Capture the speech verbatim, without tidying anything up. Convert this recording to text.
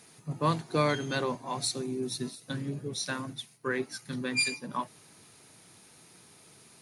Avant-garde metal also uses unusual sounds, breaks conventions and often breaks rules.